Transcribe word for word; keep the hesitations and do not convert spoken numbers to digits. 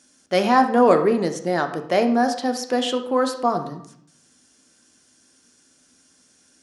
They have no arenas now, but they must have special correspondents.